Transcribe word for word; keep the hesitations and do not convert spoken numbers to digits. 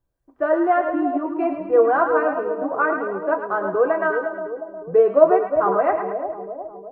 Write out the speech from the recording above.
चल्ल्यात ही युकेत देवळां भायर हिंदू आड हिंसक आंदोलनां बेगोबेग थांबयात.